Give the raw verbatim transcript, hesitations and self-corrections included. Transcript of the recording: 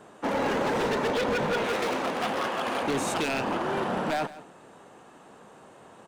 Just uh, about